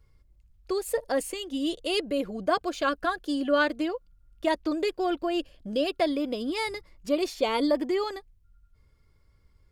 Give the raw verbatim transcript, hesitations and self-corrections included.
तुस असें गी एह् बेहूदा पोशाकां की लोआऽ 'रदे ओ? क्या तुं'दे कोल कोई नेहे टल्ले नेईं हैन जेह्ड़े शैल लगदे होन?